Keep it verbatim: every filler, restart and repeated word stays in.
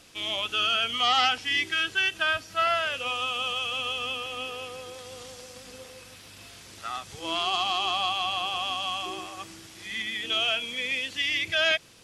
De magiques étincelles, la voix